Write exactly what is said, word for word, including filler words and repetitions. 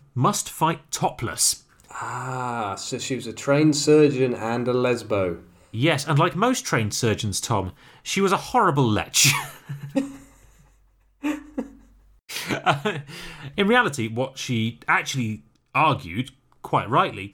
Must fight topless. Ah, so she was a trained surgeon and a lesbo. Yes, and like most trained surgeons, Tom, she was a horrible lech. uh, in reality, what she actually argued, quite rightly,